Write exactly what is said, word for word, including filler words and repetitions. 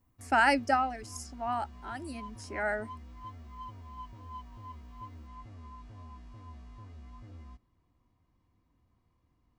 Five dollar slaw onion jar.